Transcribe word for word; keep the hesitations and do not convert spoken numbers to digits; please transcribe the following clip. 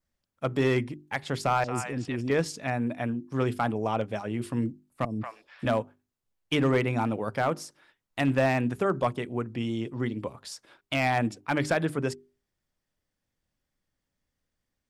a big exercise enthusiast and and really find a lot of value from from you know iterating on the workouts. And then the third bucket would be reading books. And I'm excited for this